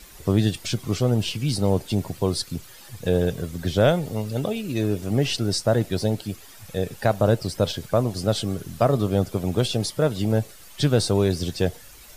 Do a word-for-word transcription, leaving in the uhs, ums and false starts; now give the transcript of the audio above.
powiedzieć, przypruszonym siwizną odcinku Polski w grze. No i w myśl starej piosenki kabaretu starszych panów z naszym bardzo wyjątkowym gościem sprawdzimy, czy wesołe jest życie